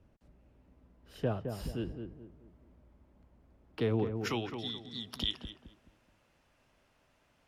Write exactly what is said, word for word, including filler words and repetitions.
下次给我注意一点。